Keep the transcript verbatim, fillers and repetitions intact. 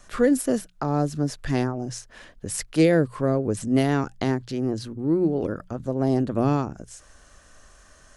Princess Ozma's palace. The Scarecrow was now acting as ruler of the land of Oz.